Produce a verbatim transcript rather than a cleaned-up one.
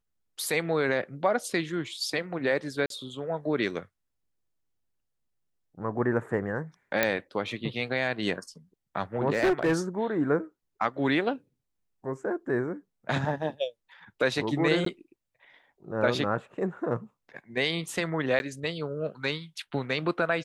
cem mulheres, bora ser justo, cem mulheres versus uma gorila. Uma gorila fêmea, né? É, tu acha que quem ganharia, assim? A Com mulher, certeza mas... os gorila. A gorila? Com certeza. Tu acha O que gorila. nem... Tu Não, acha não que acho que não. nem cem mulheres, nenhum, nem, tipo, nem botando a